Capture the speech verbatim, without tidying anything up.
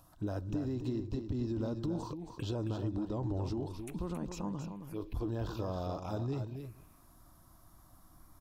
La déléguée des Pays de la Dour, Jeanne-Marie Boudin, bonjour. Bonjour Alexandre. Votre première euh, année